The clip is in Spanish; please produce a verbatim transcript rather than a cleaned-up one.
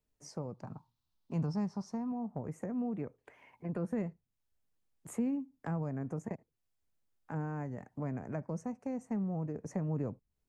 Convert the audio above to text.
sótano. Y entonces eso se mojó y se murió. Entonces, sí, ah, bueno, entonces, ah, ya. Bueno, la cosa es que se murió, se murió.